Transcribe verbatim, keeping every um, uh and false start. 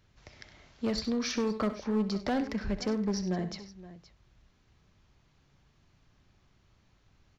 Я слушаю, какую деталь ты хотел бы знать.